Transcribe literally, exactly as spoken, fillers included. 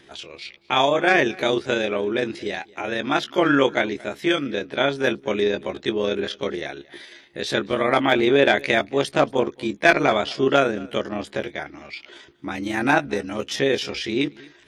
casos. Ahora el cauce de la Oulencia, además con localización detrás del Polideportivo del Escorial. Es el programa Libera, que apuesta por quitar la basura de entornos cercanos. Mañana, de noche, eso sí,